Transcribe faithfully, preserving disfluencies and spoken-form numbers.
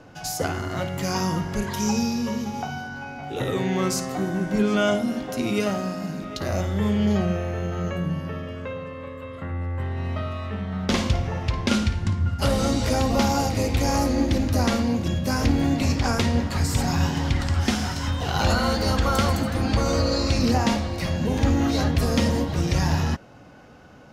Saat kau pergi, lemasku bila tiadamu. Engkau bagaikan bintang-bintang di angkasa, hanya mampu melihat kamu yang terbiar.